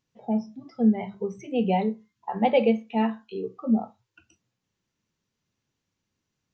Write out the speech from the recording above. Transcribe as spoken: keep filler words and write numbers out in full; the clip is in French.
France d'outre-mer au Sénégal, à Madagascar et aux Comores.